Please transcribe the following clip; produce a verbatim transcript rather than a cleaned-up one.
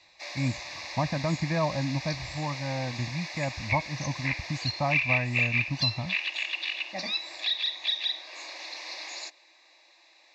Eens. Marta, dankjewel. En nog even voor uh, de recap. Wat is ook weer precies de site waar je naartoe kan gaan? Ja,